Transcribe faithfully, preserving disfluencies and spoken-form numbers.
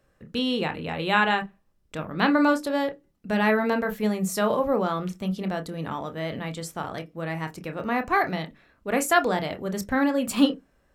would be, yada, yada, yada. Don't remember most of it, but I remember feeling so overwhelmed thinking about doing all of it, and I just thought, like, would I have to give up my apartment? Would I sublet it? Would this permanently taint